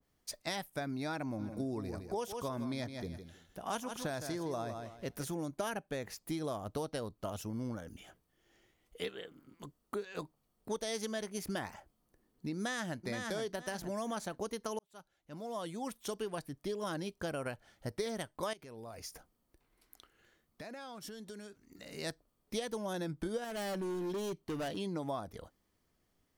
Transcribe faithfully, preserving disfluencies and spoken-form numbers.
F M Jarmon kuulija, koska on miettinyt, että asuuko sä sillä lailla, että sulla on tarpeeksi tilaa toteuttaa sun unelmia? Kuten esimerkiksi mä. Niin mähän teen mähän, töitä mähän. tässä mun omassa kotitalossa ja mulla on just sopivasti tilaa nikkaroida ja tehdä kaikenlaista. Tänään on syntynyt ja tietynlainen pyöräilyyn liittyvä innovaatio.